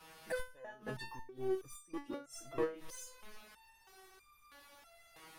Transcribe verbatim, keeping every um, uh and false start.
Expand into green, seedless grapes.